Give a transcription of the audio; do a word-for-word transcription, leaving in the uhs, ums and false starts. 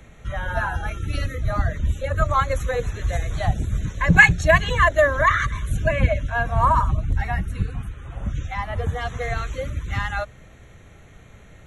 Yeah, like three hundred yards. We had the longest wave of the day. Yes. I bet Jenny had the raddest wave of all. I got two, and that doesn't happen very often. And I